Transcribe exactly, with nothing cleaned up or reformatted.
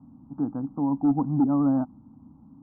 เกิดจากตัวกูคนเดียวเลยอะ